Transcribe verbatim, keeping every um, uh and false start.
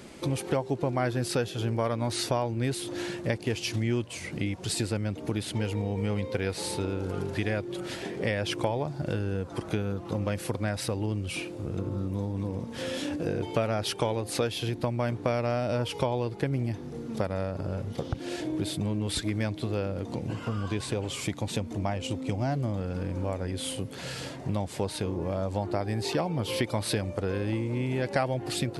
O que nos preocupa mais em Seixas, embora não se fale nisso, é que estes miúdos, e precisamente por isso mesmo o meu interesse uh, direto é a escola, uh, porque também fornece alunos uh, no, no, uh, para a escola de Seixas e também para a escola de Caminha. Para, para, por isso, no, no seguimento, da, como, como disse, eles ficam sempre mais do que um ano, embora isso não fosse a vontade inicial, mas ficam sempre e acabam por se